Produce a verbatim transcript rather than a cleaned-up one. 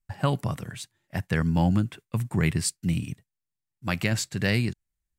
help others at their moment of greatest need. My guest today is